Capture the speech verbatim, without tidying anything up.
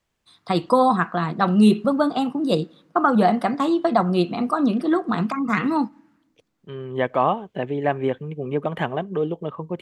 Thầy cô hoặc là đồng nghiệp, vân vân, em cũng vậy. Có bao giờ em cảm thấy với đồng nghiệp mà em có những cái lúc mà em căng thẳng hông? Ừm, dạ có, tại vì làm việc cũng nhiều căng thẳng lắm, đôi lúc là không có